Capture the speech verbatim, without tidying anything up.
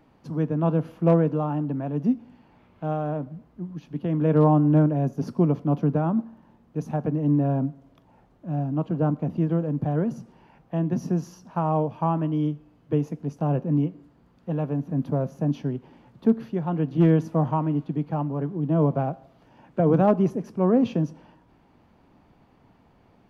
with another florid line, the melody, uh, which became later on known as the School of Notre Dame. This happened in um, uh, Notre Dame Cathedral in Paris. And this is how harmony basically started in the eleventh and twelfth century. It took a few hundred years for harmony to become what we know about. But without these explorations,